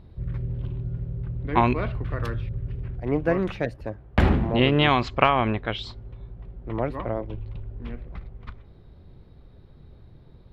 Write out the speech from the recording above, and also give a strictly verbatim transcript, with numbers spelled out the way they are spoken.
Даю он... флешку, короче. Они в дальней части. Не-не, он справа, мне кажется. Ну, может, справа быть. Нет.